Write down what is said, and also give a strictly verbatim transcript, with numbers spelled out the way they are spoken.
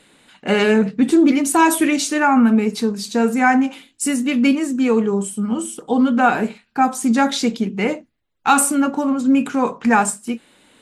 E, bütün bilimsel süreçleri anlamaya çalışacağız. Yani siz bir deniz biyoloğusunuz, onu da kapsayacak şekilde aslında konumuz mikroplastik.